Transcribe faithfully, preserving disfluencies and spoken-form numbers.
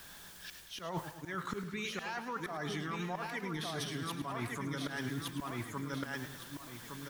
So there could be advertising or marketing assistance money from the money from the money from the